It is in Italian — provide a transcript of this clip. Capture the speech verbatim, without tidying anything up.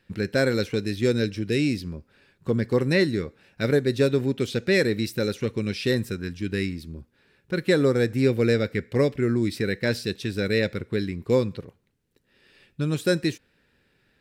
completare la sua adesione al giudaismo. Come Cornelio avrebbe già dovuto sapere, vista la sua conoscenza del giudaismo. Perché allora Dio voleva che proprio lui si recasse a Cesarea per quell'incontro? Nonostante